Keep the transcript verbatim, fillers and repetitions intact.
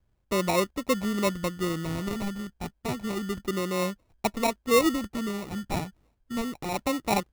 ನೈತಿಕ ಜೀವನದ ಬಗ್ಗೆ ನಾನೇನಾದ್ರೂ ತಪ್ಪಾಗಿ ಹೇಳ್ಬಿಡ್ತೀನೇನೋ ಅಥವಾ ಕೇಳ್ಬಿಡ್ತೀನೋ ಅಂತ ನನ್ನ ಆತಂಕ